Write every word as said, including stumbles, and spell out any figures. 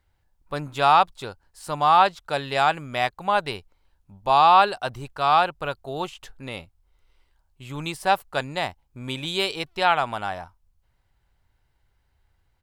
पंजाब च समाज कल्याण मैह्‌कमा दे बाल अधिकार प्रकोश्ठ ने यूनिसेफ कन्नै मिलियै एह् ध्याड़ा मनाया।